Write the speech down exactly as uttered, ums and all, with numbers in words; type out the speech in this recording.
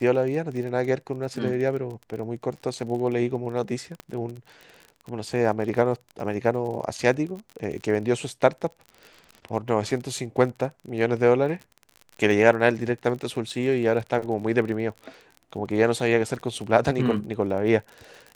sentido a la vida, no tiene nada que ver con una Mm. celebridad, pero, pero muy corto. Hace poco leí como una noticia de un, como no sé, americano, americano asiático eh, que vendió su startup por novecientos cincuenta millones de dólares, que le llegaron a él directamente a su bolsillo y ahora está como muy deprimido. Como que ya no sabía qué hacer con su plata ni con, Mm. ni con la vida.